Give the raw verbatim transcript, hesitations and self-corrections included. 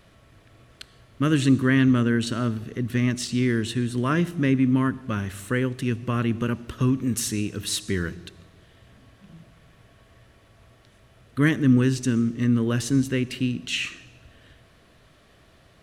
Mothers and grandmothers of advanced years whose life may be marked by frailty of body but a potency of spirit. Grant them wisdom in the lessons they teach.